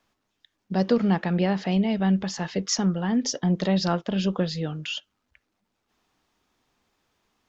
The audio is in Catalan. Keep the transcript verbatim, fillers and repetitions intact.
Va tornar a canviar de feina i van passar fets semblants en tres altres ocasions.